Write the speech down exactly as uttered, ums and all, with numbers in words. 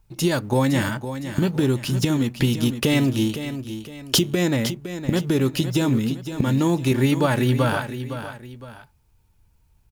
tye agonya me bedo ki jami pigi kengi ki bene me bedo ki jami ma nongo giribo ariba